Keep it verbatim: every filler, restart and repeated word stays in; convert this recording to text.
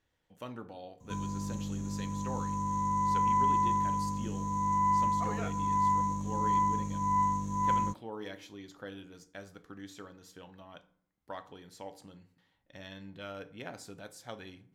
Thunderball that was essentially the same story. So he really did kind of steal some story oh, yeah. ideas from McClory and Whittingham. Kevin McClory actually is credited as, as the producer on this film, not Broccoli and Saltzman. And uh, yeah, so that's how they